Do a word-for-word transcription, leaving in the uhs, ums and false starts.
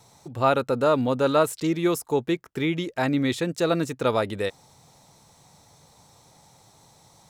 ಭಾರತದ ಮೊದಲ stereoscopic three D animation ಚಲನಚಿತ್ರವಾಗಿದೆ.